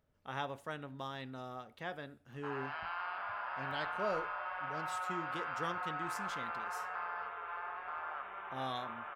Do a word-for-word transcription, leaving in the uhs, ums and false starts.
I have a friend of mine, uh, Kevin, who, and I quote, wants to get drunk and do sea shanties. Um,